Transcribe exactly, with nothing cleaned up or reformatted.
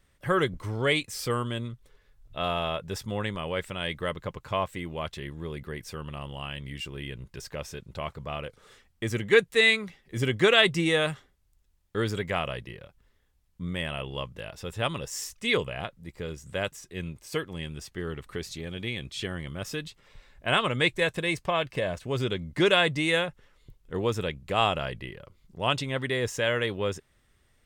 Heard a great sermon uh, this morning. My wife and I grab a cup of coffee, watch a really great sermon online usually, and discuss it and talk about it. Is it a good thing? Is it a good idea? Or is it a God idea? Man, I love that. So I said, I'm going to steal that because that's in certainly in the spirit of Christianity and sharing a message. And I'm going to make that today's podcast. Was it a good idea or was it a God idea? Launching every day of Saturday was